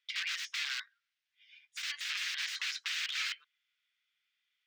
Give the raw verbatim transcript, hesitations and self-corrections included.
to his arm. Since this was what he had